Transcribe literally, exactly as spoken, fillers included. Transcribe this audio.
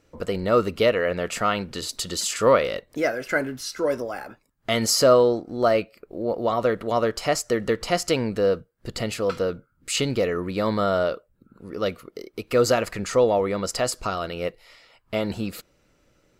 but they know the getter, and they're trying to, to destroy it. Yeah, they're trying to destroy the lab. And so, like, w- while they're while they're test they're they're testing the potential of the Shin Getter, Ryoma, like, it goes out of control while Ryoma's test piloting it, and he